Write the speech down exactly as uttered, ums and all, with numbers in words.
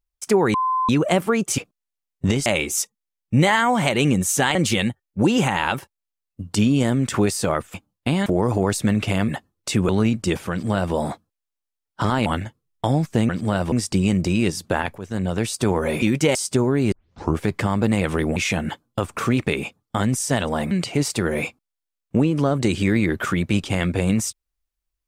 story you every two this days. Now heading inside engine, we have D M Twisarf and Four Horsemen Cam to a really different level. Hi on all things levels. D and D is back with another story. Today's story is a perfect combination of creepy, unsettling, and history. We'd love to hear your creepy campaigns.